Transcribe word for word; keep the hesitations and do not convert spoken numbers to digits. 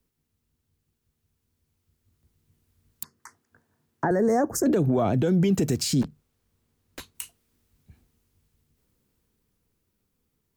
Alale ya kusa dahuwa don Binta ta ci.